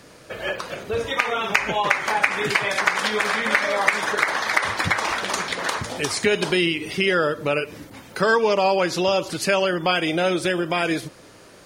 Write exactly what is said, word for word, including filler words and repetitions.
Let's give a round of applause to Pastor David from Union A R P Church. It's good to be here, but it, Kerwood always loves to tell everybody he knows everybody's